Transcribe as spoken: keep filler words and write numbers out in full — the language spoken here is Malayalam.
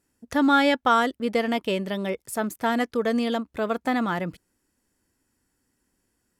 ശുദ്ധമായ പാൽ വിതരണ കേന്ദ്രങ്ങൾ സംസ്ഥാനത്തുടനീളം പ്രവർത്തനമാരംഭിച്ചു.